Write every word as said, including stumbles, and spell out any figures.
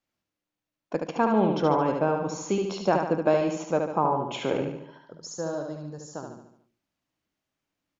The camel-driver was seated at the base of a palm tree, observing the sun.